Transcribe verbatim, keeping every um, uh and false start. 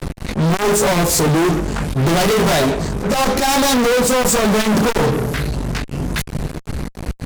moles of solute divided by, तो क्या मैं मोल्स ऑफ सॉल्वेंट को